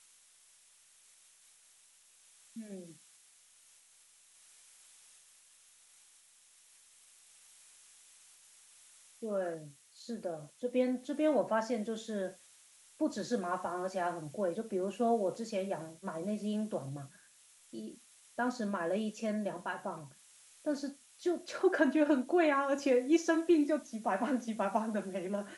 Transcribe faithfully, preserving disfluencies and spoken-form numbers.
嗯。对，是的，这边这边我发现就是不只是麻烦，而且还很贵。就比如说我之前养买那只英短嘛，一当时买了一千两百磅，但是就就感觉很贵啊，而且一生病就几百磅几百磅的没了。